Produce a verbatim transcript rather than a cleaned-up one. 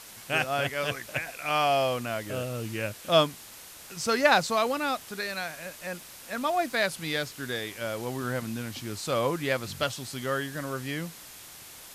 like, I was like, that, oh, no, I get it. Oh, yeah. Um, so, yeah, so I went out today, and I and and my wife asked me yesterday uh, while we were having dinner, she goes, so, do you have a special cigar you're going to review?